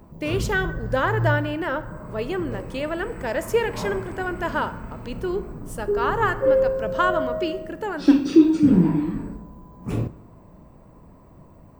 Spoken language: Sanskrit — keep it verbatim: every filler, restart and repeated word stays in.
तेषाम् उदारदानेन वयं न केवलं करस्य रक्षणं कृतवन्तः, अपि तु सकारात्मकप्रभावमपि कृतवन्तः।